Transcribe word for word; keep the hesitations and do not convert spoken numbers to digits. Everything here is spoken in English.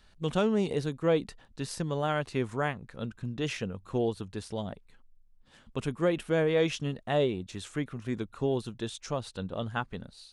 Not only is a great dissimilarity of rank and condition a cause of dislike, but a great variation in age is frequently the cause of distrust and unhappiness.